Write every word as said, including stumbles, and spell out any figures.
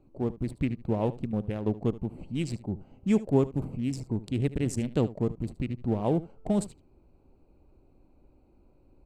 corpo espiritual que modela o corpo físico e o corpo físico que representa o corpo espiritual, constituem